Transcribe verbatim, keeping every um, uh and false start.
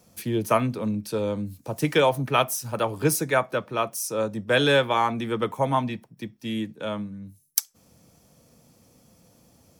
viel Sand und ähm, Partikel auf dem Platz, hat auch Risse gehabt, der Platz. Äh, die Bälle waren, die wir bekommen haben, die, die, die, ähm,